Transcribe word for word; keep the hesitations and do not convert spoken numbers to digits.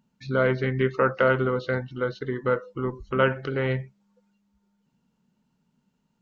It lies in the fertile Los Angeles River floodplain.